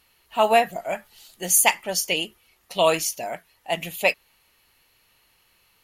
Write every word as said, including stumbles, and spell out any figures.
However, the sacristy, cloister and refectory